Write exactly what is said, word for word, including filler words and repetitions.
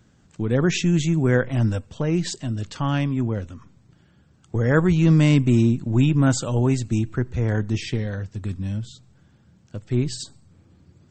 whatever shoes you wear and the place and the time you wear them. Wherever you may be, we must always be prepared to share the good news of peace.